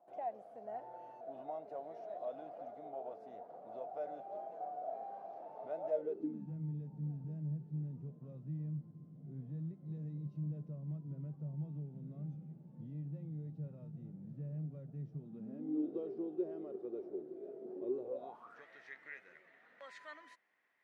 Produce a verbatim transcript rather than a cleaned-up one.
kendisine. Uzman çavuş Ali Öztürk'ün babasıyım. Muzaffer Öztürk. Ben devletimizden, milletimizden hepsinden çok razıyım. Özellikle de içinde Tahmat Mehmet Tahmazoğlu'ndan yerden göğe razıyım. Bize hem kardeş oldu, hem yoldaş oldu, hem arkadaş oldu. Allah razı olsun. Çok teşekkür ederim. Başkanım